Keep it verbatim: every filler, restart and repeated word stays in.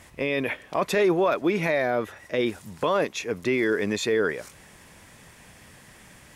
And I'll tell you what, we have a bunch of deer in this area.